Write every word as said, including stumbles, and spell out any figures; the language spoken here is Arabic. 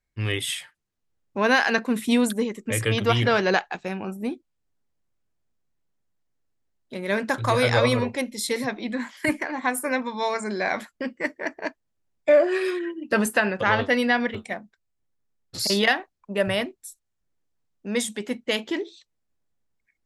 ماشي. وانا انا كونفيوزد هي هي تتمسك كانت بايد واحده كبيرة. ولا لا، فاهم قصدي؟ يعني لو انت دي قوي حاجة قوي أغرب. ممكن تشيلها بايد واحدة. انا حاسه ان انا ببوظ اللعبه. طب استنى، تعالى خلاص. تاني نعمل ريكاب. هي جماد، مش بتتاكل،